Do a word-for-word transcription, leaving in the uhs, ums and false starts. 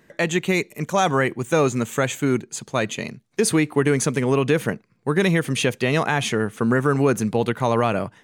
educate, and collaborate with those in the fresh food supply chain. This week, we're doing something a little different. We're going to hear from Chef Daniel Asher from River and Woods in Boulder, Colorado,